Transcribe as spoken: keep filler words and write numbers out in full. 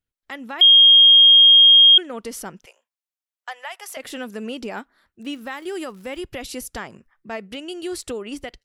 And while you'll notice something. Unlike a section of the media, we value your very precious time by bringing you stories that